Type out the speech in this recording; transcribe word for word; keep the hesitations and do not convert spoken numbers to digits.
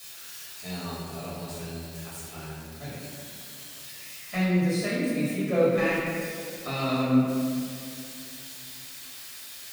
and I don't want to spend half the time writing. And the same thing, if you go back um,